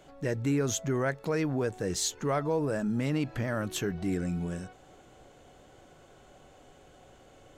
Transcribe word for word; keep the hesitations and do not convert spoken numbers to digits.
that deals directly with a struggle that many parents are dealing with.